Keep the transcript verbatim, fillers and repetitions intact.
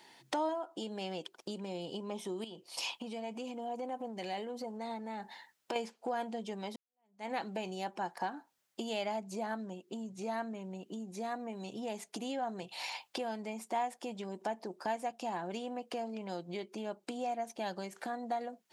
todo y me, met- y me, y me subí. Y yo les dije, no vayan a prender las luces, nada, nada. Pues cuando yo me subí a la ventana, venía para acá. Y era llame y llámeme y llámeme y escríbame que dónde estás, que yo voy para tu casa, que abrime, que si no yo tiro piedras, que hago escándalo.